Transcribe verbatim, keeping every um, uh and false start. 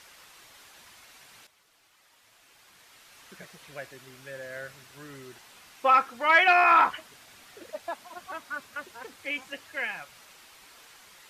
I just wiped me midair. Rude. Fuck right off! Piece of crap!